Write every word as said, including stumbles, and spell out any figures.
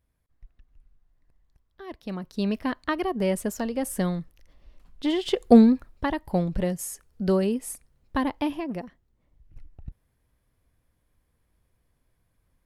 A Arkema Química agradece a sua ligação. Digite um para compras, dois para R H.